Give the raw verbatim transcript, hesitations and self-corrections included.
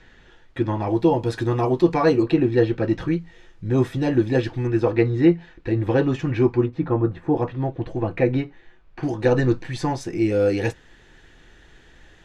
que dans Naruto, hein, parce que dans Naruto, pareil, ok, le village n'est pas détruit, mais au final, le village est complètement désorganisé. T'as une vraie notion de géopolitique en mode il faut rapidement qu'on trouve un Kage pour garder notre puissance et euh, il reste.